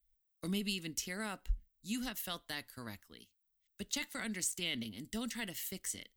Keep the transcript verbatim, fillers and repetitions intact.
or maybe even tear up, you have felt that correctly. But check for understanding and don't try to fix it.